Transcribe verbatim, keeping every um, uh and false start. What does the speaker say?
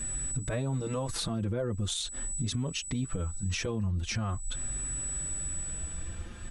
The bay on the north side of Erebus is much deeper than shown on the chart.